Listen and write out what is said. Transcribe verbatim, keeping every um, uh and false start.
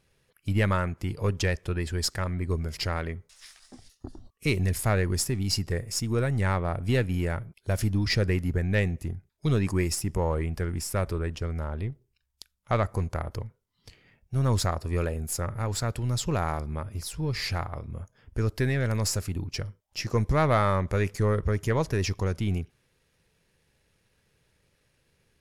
i diamanti oggetto dei suoi scambi commerciali. E nel fare queste visite si guadagnava via via la fiducia dei dipendenti. Uno di questi, poi, intervistato dai giornali, ha raccontato: non ha usato violenza, ha usato una sola arma, il suo charme, per ottenere la nostra fiducia. Ci comprava parecchio, parecchie volte dei cioccolatini.